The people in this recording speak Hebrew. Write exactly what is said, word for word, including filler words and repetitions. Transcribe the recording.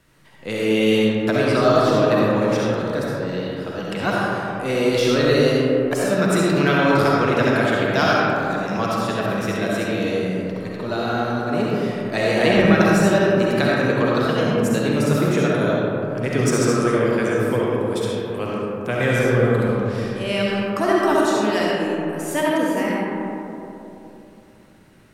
תמיר זוהר שואל במורים של הפודקאסט וחבר כאח, שואל, הסרט מציג תמונה מאוד חשבונית על הקו של בית"ר, אני מאוד חושב שדווקא ניסית להציג את כל הגנים, האם במהלך הסרט נתקלתם בקולות אחרים, צדדים נוספים של הקהל? אני הייתי רוצה לעשות את זה גם אחרי זה בפורום, אבל תעני על זה כל הקולות. קודם כל חשוב לי להגיד, הסרט הזה